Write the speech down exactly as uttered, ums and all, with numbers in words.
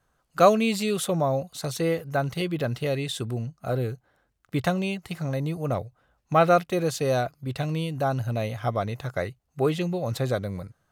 गावनि जिउ समाव सासे दान्थे-बिदान्थेयारि सुबुं आरो बिथांनि थैखांनायनि उनाव, मादार टेरेसाया बिथांनि दान होनाय हाबानि थाखाय बयजोंबो अनसायजादोंमोन।